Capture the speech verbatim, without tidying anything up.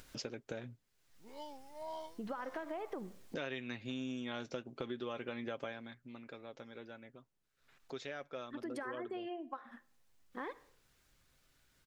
ऐसा लगता है। द्वारका गए तुम? अरे नहीं, आज तक कभी द्वारका नहीं जा पाया मैं, मन कर रहा था मेरा जाने का। कुछ है आपका हाँ तो मतलब जाना द्वार में? चाहिए वहाँ। हाँ?